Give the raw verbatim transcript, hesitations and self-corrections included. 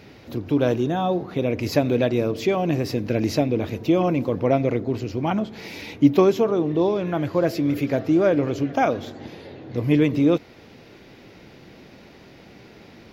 Estructura del I N A U, jerarquizando el área de adopciones, descentralizando la gestión, incorporando recursos humanos, y todo eso redundó en una mejora significativa de los resultados. dos mil veintidós